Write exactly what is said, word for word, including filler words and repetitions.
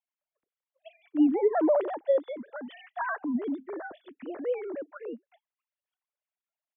Die Wintermonate sind von starken Winden durch die Pyrenäen geprägt.